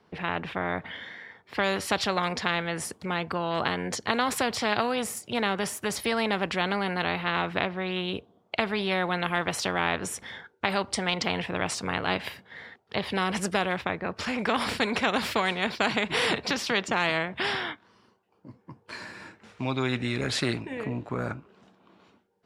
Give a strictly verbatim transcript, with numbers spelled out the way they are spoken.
we've had for for such a long time is my goal. And and also to always, you know, this this feeling of adrenaline that I have every every year when the harvest arrives, I hope to maintain for the rest of my life. If not, it's better if I go play golf in California, if I just retire. Modo di dire, sì, comunque